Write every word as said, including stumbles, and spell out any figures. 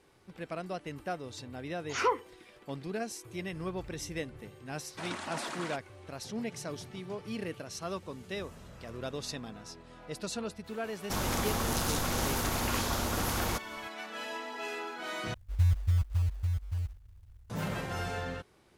Preparando atentados en Navidades. Honduras tiene nuevo presidente, Nasri Asfurak, tras un exhaustivo y retrasado conteo que ha durado semanas. Estos son los titulares de este viernes.